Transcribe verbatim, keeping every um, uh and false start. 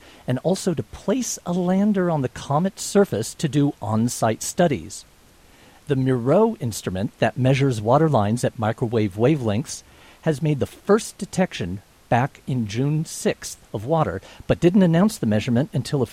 and also to place a lander on the comet's surface to do on-site studies. The MIRO instrument that measures water lines at microwave wavelengths has made the first detection back in June sixth of water, but didn't announce the measurement until a